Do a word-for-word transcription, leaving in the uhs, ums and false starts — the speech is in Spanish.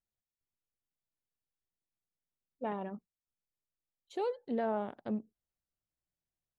Claro. Yo lo,